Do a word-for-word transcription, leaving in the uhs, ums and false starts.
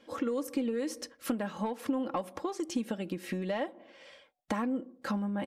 losgelöst von der Hoffnung auf positivere Gefühle, dann kommen wir